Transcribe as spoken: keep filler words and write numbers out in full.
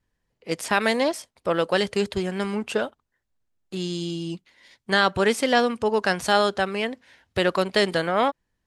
exámenes, por lo cual estoy estudiando mucho y nada, por ese lado un poco cansado también, pero contento, ¿no?